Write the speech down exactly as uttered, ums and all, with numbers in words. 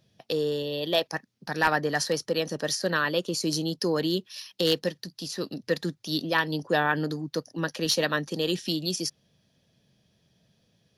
E lei par- parlava della sua esperienza personale, che i suoi genitori eh, per, tutti su- per tutti gli anni in cui hanno dovuto ma- crescere e mantenere i figli si